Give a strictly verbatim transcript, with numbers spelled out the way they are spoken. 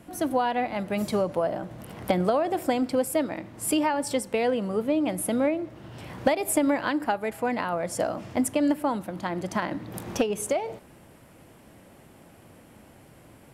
cups of water and bring to a boil. Then lower the flame to a simmer. See how it's just barely moving and simmering? Let it simmer uncovered for an hour or so, and skim the foam from time to time. Taste it.